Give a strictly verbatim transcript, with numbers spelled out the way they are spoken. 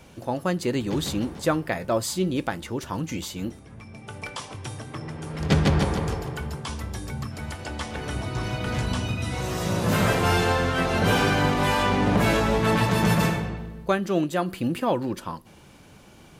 狂欢节的游行将改到悉尼板球场举行。观众将凭票入场。